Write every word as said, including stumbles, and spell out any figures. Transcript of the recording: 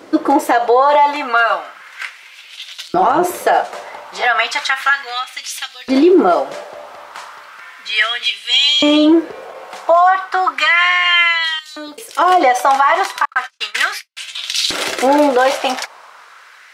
Com sabor a limão. Nossa, geralmente a tia Flá gosta de sabor de limão. De onde vem? Portugal! Olha, são vários pacotinhos. Um, dois, tem